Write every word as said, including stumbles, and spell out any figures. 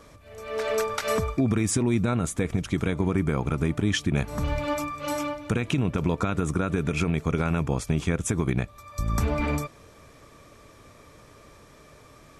U Briselu i danas tehnički pregovori Beograda i Prištine. Prekinuta blokada zgrade državnih organa Bosne i Hercegovine.